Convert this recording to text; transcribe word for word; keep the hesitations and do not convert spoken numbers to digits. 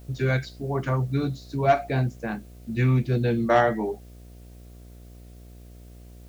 to export our goods to Afghanistan due to the embargo.